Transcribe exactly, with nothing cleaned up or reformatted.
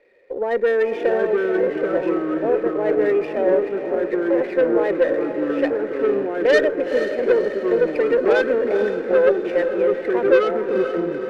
Library show, Department library show, classroom library show. Meredith McKinney Kendall is illustrator, author, and world champion.